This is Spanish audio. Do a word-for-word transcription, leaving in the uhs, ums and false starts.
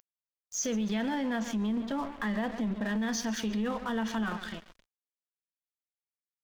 Sevillano de nacimiento, a edad temprana se afilió a la Falange.